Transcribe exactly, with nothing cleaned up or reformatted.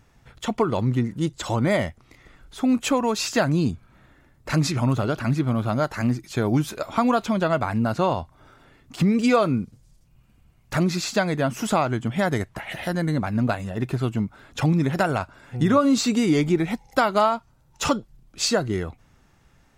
첩보를 넘기기 전에 송철호 시장이 당시 변호사죠. 당시 변호사가 당시 저 황우라 청장을 만나서 김기현 당시 시장에 대한 수사를 좀 해야 되겠다. 해야 되는 게 맞는 거 아니냐. 이렇게 해서 좀 정리를 해달라. 음. 이런 식의 얘기를 했다가 첫 시작이에요.